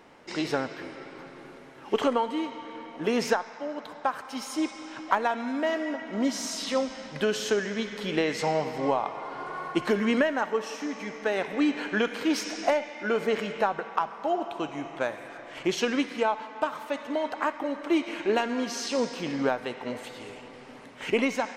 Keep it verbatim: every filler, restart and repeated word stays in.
esprits impurs. Autrement dit, les apôtres participent à la même mission de celui qui les envoie et que lui-même a reçu du Père. Oui, le Christ est le véritable apôtre du Père et celui qui a parfaitement accompli la mission qu'il lui avait confiée. Et les apôtres